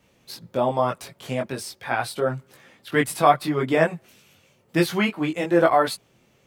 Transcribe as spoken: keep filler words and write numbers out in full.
Belmont campus pastor. It's great to talk to you again. This week we ended our